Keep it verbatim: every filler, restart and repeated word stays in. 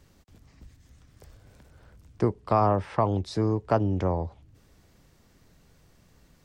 Tuk kar hrawng cu kan rawl.